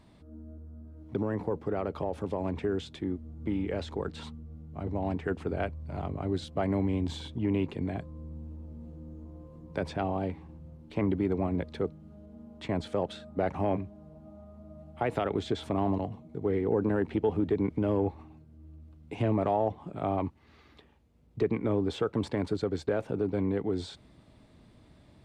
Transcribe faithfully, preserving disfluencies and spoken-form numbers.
The Marine Corps put out a call for volunteers to be escorts. I volunteered for that. Um, I was by no means unique in that. That's how I came to be the one that took Chance Phelps back home. I thought it was just phenomenal, the way ordinary people who didn't know him at all, um, didn't know the circumstances of his death other than it was